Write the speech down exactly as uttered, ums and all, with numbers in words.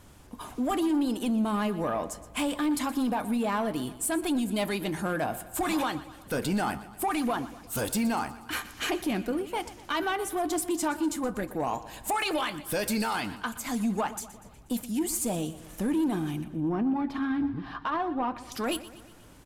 What do you mean, in my world? Hey, I'm talking about reality, something you've never even heard of. forty-one. thirty-nine. forty-one. thirty-nine. I can't believe it. I might as well just be talking to a brick wall. forty-one. thirty-nine. I'll tell you what. If you say thirty-nine one more time, I'll walk straight